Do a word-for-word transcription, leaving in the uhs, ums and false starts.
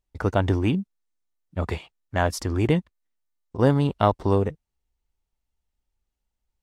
Click on delete. Okay, now it's deleted. Let me upload it.